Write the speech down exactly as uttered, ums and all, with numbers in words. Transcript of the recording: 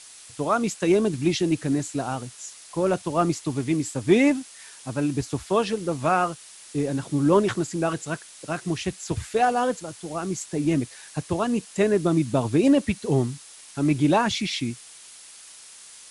התורה מסתיימת בלי שניכנס לארץ. כל התורה מסתובבים מסביב, אבל בסופו של דבר אנחנו לא נכנסים לארץ, רק, רק משה צופה על הארץ והתורה מסתיימת. התורה ניתנת במדבר, והנה פתאום המגילה השישית,